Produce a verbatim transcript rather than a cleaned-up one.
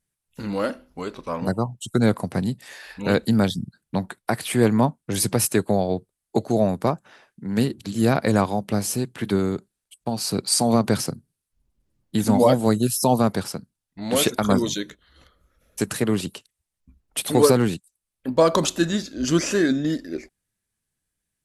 Ouais, ouais, totalement. D'accord? Tu connais la compagnie. Euh, Oui. imagine. Donc, actuellement, je ne sais pas si tu es au courant, au courant ou pas, mais l'I A, elle a remplacé plus de, je pense, cent vingt personnes. Ils ont Ouais. renvoyé cent vingt personnes de Ouais, chez c'est très Amazon. logique. C'est très logique. Tu trouves Ouais. ça logique? Bah, comme je t'ai dit, je sais,